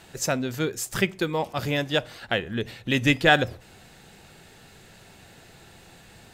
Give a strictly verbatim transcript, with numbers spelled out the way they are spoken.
Ça ne veut strictement rien dire. Allez, le, les décales...